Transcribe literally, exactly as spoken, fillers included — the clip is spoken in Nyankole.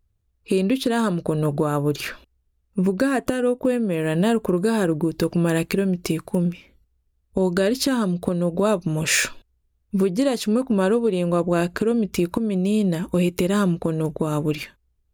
hindukira aha mukono gwa buryo. Vuga ahatari okwemerera narikuruga aha ruguuto kumara kilomita ikumi. Ogarukye aha mukono gwa bumosho. Vugira kimwe kumara oburingwa bwa kilomita ikumi n'ina ohetere aha mukono gwa buryo.